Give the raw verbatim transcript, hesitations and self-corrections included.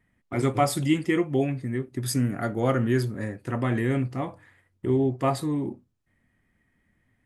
Mas eu passo o dia inteiro bom, entendeu? Tipo assim, agora mesmo, é, trabalhando e tal, eu passo.